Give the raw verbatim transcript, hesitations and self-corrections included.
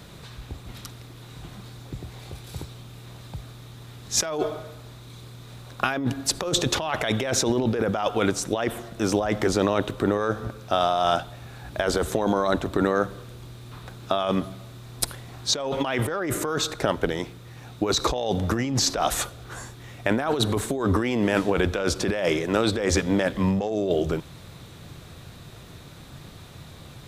So I'm supposed to talk, I guess, a little bit about what its life is like as an entrepreneur, uh, as a former entrepreneur. Um, so my very first company was called Green Stuff, and that was before green meant what it does today. In those days, it meant mold. And